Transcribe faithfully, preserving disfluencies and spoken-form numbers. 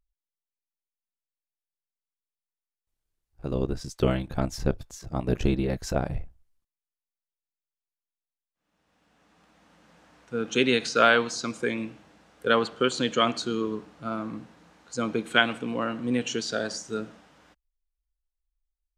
Hello, this is Dorian Concepts on the J D X I. The J D X I was something that I was personally drawn to because um, I'm a big fan of the more miniature size, the